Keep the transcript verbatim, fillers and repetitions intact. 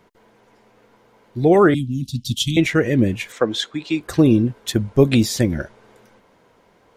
Laurie wanted to change her image from squeaky clean to boogie singer.